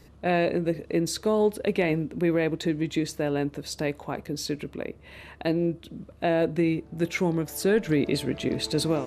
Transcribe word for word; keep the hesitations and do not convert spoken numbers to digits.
Uh, in, the, in Skald, again, we were able to reduce their length of stay quite considerably. And uh, the, the trauma of surgery is reduced as well.